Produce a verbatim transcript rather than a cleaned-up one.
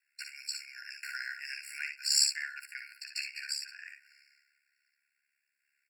Lord in prayer and invite the Spirit of God to teach us today.